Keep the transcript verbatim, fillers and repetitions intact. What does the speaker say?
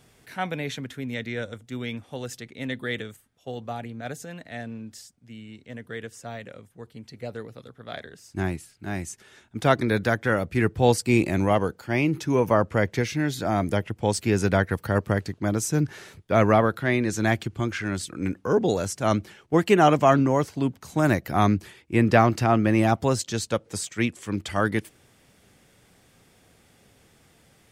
combination between the idea of doing holistic, integrative, whole-body medicine and the integrative side of working together with other providers. Nice, nice. I'm talking to Doctor Peter Polsky and Robert Crane, two of our practitioners. Um, Doctor Polsky is a doctor of chiropractic medicine. Uh, Robert Crane is an acupuncturist and an herbalist um, working out of our North Loop Clinic um, in downtown Minneapolis, just up the street from Target